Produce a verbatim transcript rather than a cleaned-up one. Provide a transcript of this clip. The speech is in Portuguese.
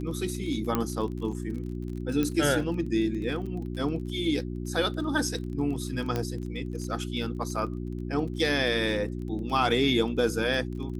não sei se vai lançar outro novo filme, mas eu esqueci é. o nome dele. É um, é um que saiu até no, no cinema recentemente, acho que ano passado. É um que é tipo uma areia, um deserto,